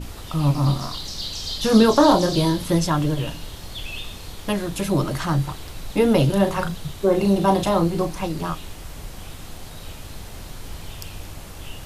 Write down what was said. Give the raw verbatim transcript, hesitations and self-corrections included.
嗯，就是没有办法跟别人分享这个人，但是这是我的看法，因为每个人他对另一半的占有欲都不太一样。